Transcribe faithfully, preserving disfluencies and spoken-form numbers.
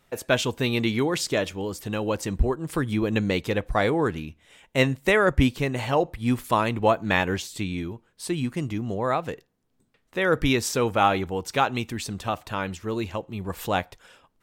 A special thing into your schedule is to know what's important for you and to make it a priority. And therapy can help you find what matters to you so you can do more of it. Therapy is so valuable. It's gotten me through some tough times, really helped me reflect